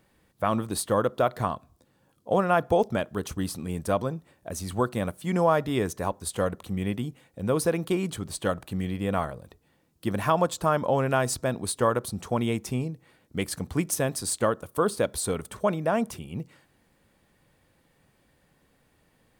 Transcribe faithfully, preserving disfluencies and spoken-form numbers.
founder of the startup dot com. Owen and I both met Rich recently in Dublin as he's working on a few new ideas to help the startup community and those that engage with the startup community in Ireland. Given how much time Owen and I spent with startups in twenty eighteen, it makes complete sense to start the first episode of twenty nineteen